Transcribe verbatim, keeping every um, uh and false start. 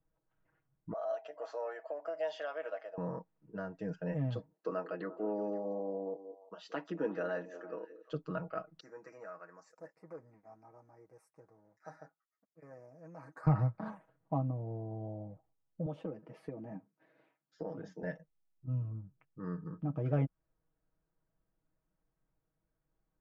まあ結構そういう航空券調べるだけでも、なんていうんですかね、うん、ちょっとなんか旅行、まあ、した気分ではないですけど、ちょっとなんか気分的には上がりますよね。した気分にはならないですけど、えー、なんか、あのー、面白いですよね。そうですね。うん。うんうん、なんか意外